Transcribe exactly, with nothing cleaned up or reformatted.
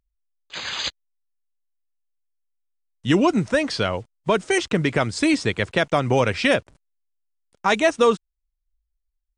You wouldn't think so, but fish can become seasick if kept on board a ship. I guess those